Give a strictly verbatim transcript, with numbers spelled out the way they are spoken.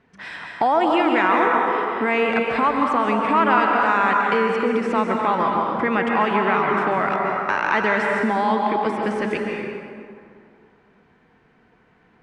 All year round, right, a problem-solving product that is going to solve a problem pretty much all year round for either a small group of specific